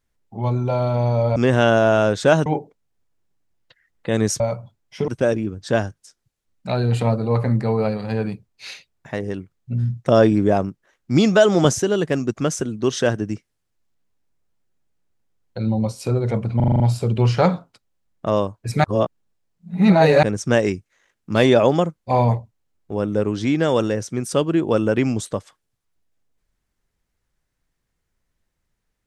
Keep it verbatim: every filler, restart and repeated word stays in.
ولا اسمها شهد. شروق؟ كان اسمه شروق. تقريبا شهد. ايوه شهد اللي هو كان الجوي، ايوه هي دي. حلو. مم. طيب يا عم، مين بقى الممثلة اللي كانت بتمثل دور شهد دي؟ الممثله اللي كانت بتمثل دور شهد اه. اسمها هو مين؟ اي. كان اسمها ايه؟ مي عمر اه. ولا روجينا ولا ياسمين صبري ولا ريم مصطفى؟